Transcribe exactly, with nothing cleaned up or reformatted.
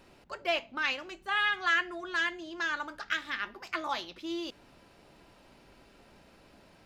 ก็เด็กใหม่ต้องไปจ้างร้านนู้นร้านนี้มาแล้วมันก็อาหารก็ไม่อร่อยไงพี่